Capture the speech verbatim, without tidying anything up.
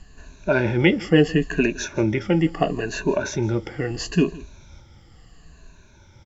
I have made friends with colleagues from different departments who are single parents too.